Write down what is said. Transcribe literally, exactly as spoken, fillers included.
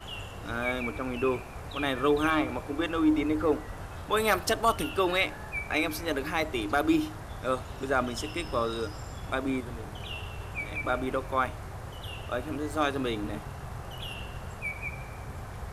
Đấy, một trăm nghìn đô. Con này row hai mà không biết nó uy tín hay không. Mỗi anh em chatbot thành công ấy, anh em sẽ nhận được hai tỷ Barbie. Ờ, bây giờ mình sẽ kích vào Barbie cho mình. Barbie Dogecoin. Đấy, anh em sẽ soi cho mình này.